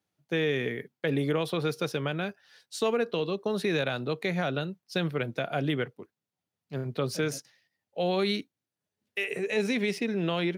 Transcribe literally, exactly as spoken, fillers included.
peligrosos esta semana, sobre todo considerando que Haaland se enfrenta a Liverpool. Entonces, uh-huh. hoy es, es difícil no ir